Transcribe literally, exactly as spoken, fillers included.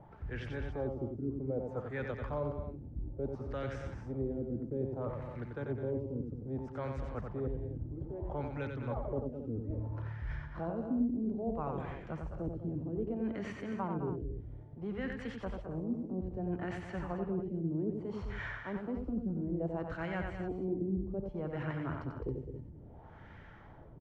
Erschlechtheid beproeven met zich jeder Kant. Heutzutage, wie ich habe gesagt habe, mit der Revolution wie das ganze Quartier komplett um das Kopf. Rausen und Rohbau. Das Quartier Holligen ist im Wandel. Wie wirkt sich das aus auf den S C Holligen vierundneunzig, ein Festungsverein, der seit drei Jahrzehnten im Quartier beheimatet ist?